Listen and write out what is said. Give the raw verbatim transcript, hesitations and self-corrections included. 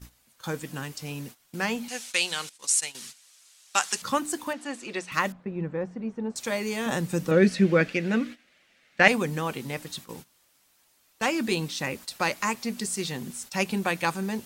COVID nineteen may have been unforeseen, but the consequences it has had for universities in Australia and for those who work in them, they were not inevitable. They are being shaped by active decisions taken by government